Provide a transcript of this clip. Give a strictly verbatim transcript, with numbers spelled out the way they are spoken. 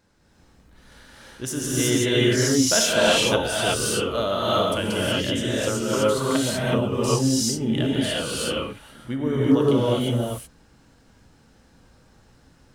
This is a very special episode of Titanic. It's our first kind of mini episode. We were lucky enough